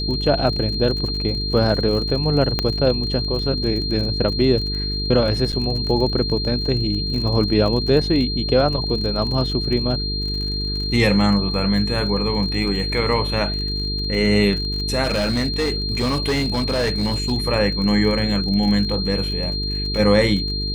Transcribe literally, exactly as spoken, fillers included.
escucha aprender, porque pues alrededor tenemos la respuesta de muchas cosas de, de nuestras vidas, pero a veces somos un poco prepotentes y, y nos olvidamos de eso y, y ¿qué va? Nos condenamos a sufrir más. Sí, hermano, totalmente de acuerdo contigo. Y es que, bro, o sea, eh, o sea, realmente yo no estoy en contra de que uno sufra, de que uno llore en algún momento adverso, ya. Pero, hey,